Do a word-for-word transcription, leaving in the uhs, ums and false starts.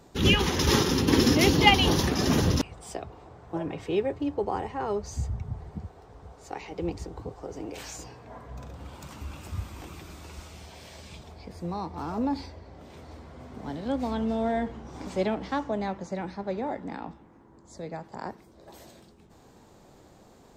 There's Jenny. So, one of my favorite people bought a house, so I had to make some cool closing gifts. His mom wanted a lawnmower because they don't have one now because they don't have a yard now. So we got that.